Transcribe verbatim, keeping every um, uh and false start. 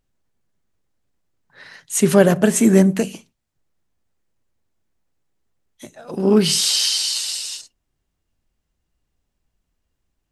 Si fuera presidente, uy,